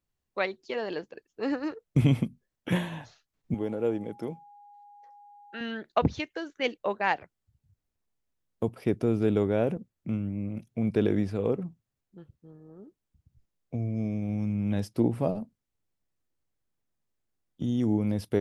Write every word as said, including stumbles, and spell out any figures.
Cualquiera de los tres. Bueno, ahora dime tú. Mm, objetos del hogar. Objetos del hogar, mm, un televisor, Ujú. una estufa y un espejo.